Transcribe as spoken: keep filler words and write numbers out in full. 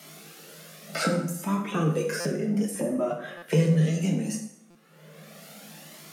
Zum Fahrplanwechsel im Dezember werden regelmäßig